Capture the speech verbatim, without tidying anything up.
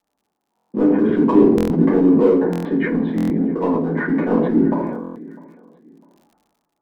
When it is important, we can invoke constituency in the parliamentary county.